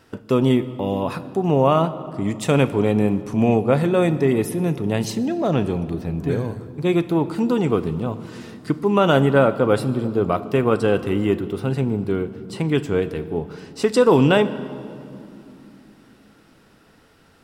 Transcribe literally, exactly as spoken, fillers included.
봤더니 어, 학부모와 그 유치원에 보내는 부모가 헬로윈데이에 쓰는 돈이 한 십육만 원 정도 된대요. 네. 그러니까 이게 또 큰 돈이거든요. 그뿐만 아니라 아까 말씀드린 대로 막대 과자 데이에도 또 선생님들 챙겨줘야 되고, 실제로 온라인